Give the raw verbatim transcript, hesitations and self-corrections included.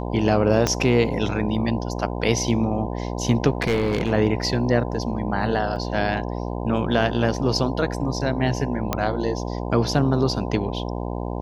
y la verdad es que el rendimiento está pésimo. Siento que la dirección de arte es muy mala, o sea, no, la, las, los soundtracks no se me hacen memorables, me gustan más los antiguos.